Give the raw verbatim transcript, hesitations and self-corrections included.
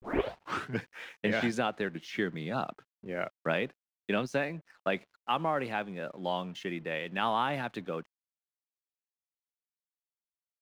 and yeah. she's not there to cheer me up. Yeah. Right? You know what I'm saying? Like, I'm already having a long, shitty day, and now I have to go